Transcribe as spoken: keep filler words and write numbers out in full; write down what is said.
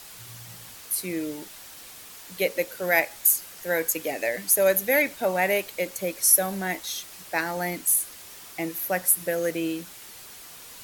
to get the correct throw together. So it's very poetic. It takes so much balance and flexibility